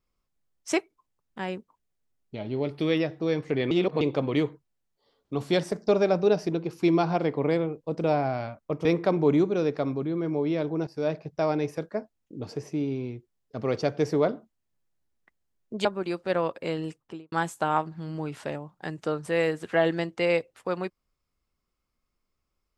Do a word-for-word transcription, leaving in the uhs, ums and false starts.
Sí, ahí. Ya, yo igual tuve, ya estuve en Florianópolis y en Camboriú. No fui al sector de las dunas, sino que fui más a recorrer otra, otra en Camboriú, pero de Camboriú me moví a algunas ciudades que estaban ahí cerca. No sé si aprovechaste eso igual. Ya murió, pero el clima estaba muy feo. Entonces, realmente fue muy